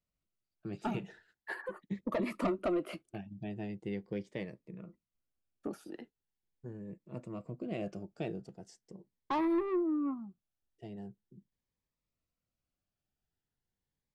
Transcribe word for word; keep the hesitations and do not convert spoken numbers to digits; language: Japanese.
貯めあ、て、お金た貯めて。はい、お金貯めて旅行行きたいなっていうのは。そうっすね。うん。あと、まあ、国内だと北海道とかちょっと行きああ、たいな。